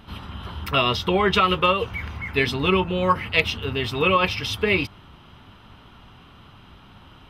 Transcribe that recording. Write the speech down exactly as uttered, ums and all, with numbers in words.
uh, storage on the boat. There's a little more extra, there's a little extra space.